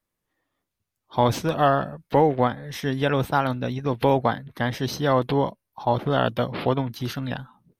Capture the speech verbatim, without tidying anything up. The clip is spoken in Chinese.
豪斯尔博物馆是耶路撒冷的一座博物馆，展示西奥多·豪斯尔的活动及生涯。